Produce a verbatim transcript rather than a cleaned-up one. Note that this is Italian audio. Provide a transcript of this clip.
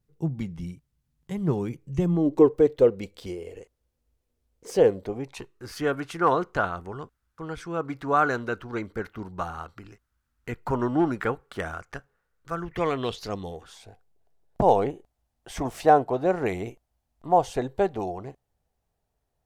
ubbidì e noi demmo un colpetto al bicchiere. Sentovic si avvicinò al tavolo con la sua abituale andatura imperturbabile e con un'unica occhiata valutò la nostra mossa. Poi, sul fianco del re, mosse il pedone